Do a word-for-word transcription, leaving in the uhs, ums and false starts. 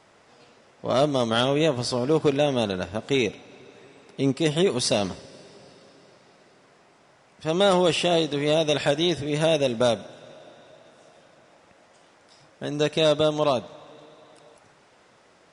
وأما معاوية فصعلوك لا مال له فقير انكحي أسامة. فما هو الشاهد في هذا الحديث في هذا الباب عندك يا أبا مراد؟